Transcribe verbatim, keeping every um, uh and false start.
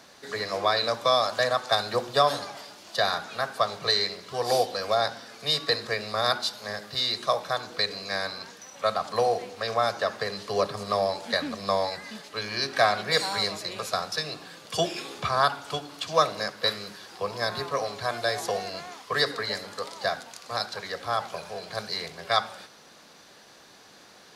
เรียงเอาไว้แล้วก็ได้รับการยกย่องจากนักฟังเพลงทั่วโลกเลยว่านี่เป็นเพลงมาร์ชนะที่เข้าขั้นเป็นงานระดับโลกไม่ว่าจะเป็นตัวทำนองแก่นทำนองหรือการเรียบเรียงเสียงประสานซึ่งทุกพาร์ททุกช่วงเนี่ยเป็นผลงานที่พระองค์ท่านได้ทรงเรียบเรียงจากพระอัจฉริยภาพของพระองค์ท่านเองนะครับ